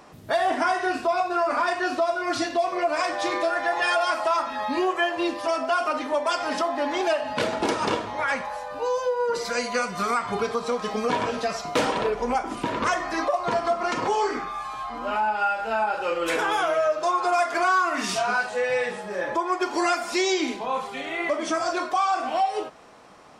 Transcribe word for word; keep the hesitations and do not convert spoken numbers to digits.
Ei, haideți, doamnelor, haideți, doamnelor și domnilor, hai ce-i tărăgăneala asta? Nu veniți odată, adică vă bate joc de mine? Hai, să-i ia dracu pe toți, uite cum lasă aici scaunele, cum lasă. Haide, domnule Dobrecuri! Da, da, domnule. Domnul de la Granj! Da, ce este? Domnul de Curații! Poftim! Domnișoara de Par! Ei,